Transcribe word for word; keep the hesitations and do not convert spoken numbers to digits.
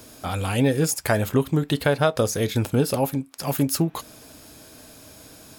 alleine ist, keine Fluchtmöglichkeit hat, dass Agent Smith auf ihn, auf ihn zukommt.